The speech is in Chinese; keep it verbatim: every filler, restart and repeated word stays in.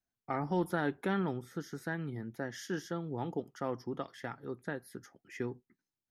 而后在干隆四十三年在士绅王拱照主导下又再次重修。